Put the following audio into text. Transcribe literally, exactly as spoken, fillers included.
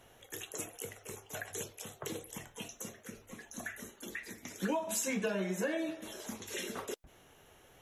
Whoopsie daisy!